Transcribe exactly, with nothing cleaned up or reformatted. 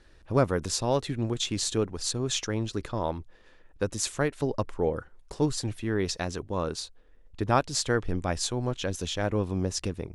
However, the solitude in which he stood was so strangely calm that this frightful uproar, close and furious as it was, did not disturb him by so much as the shadow of a misgiving.